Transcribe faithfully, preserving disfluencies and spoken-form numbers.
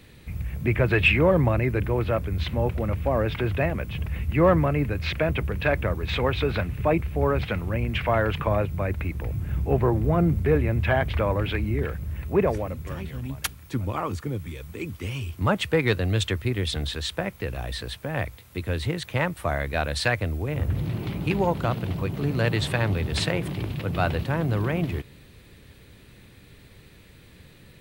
Because it's your money that goes up in smoke when a forest is damaged. Your money that's spent to protect our resources and fight forest and range fires caused by people. Over one billion tax dollars a year. We don't want to burn your money. Tomorrow's going to be a big day. Much bigger than Mister Peterson suspected, I suspect, because his campfire got a second wind. He woke up and quickly led his family to safety, but by the time the rangers